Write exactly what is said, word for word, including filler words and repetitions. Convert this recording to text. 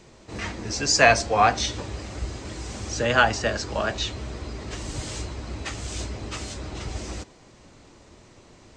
This is Sasquatch. Say hi, Sasquatch.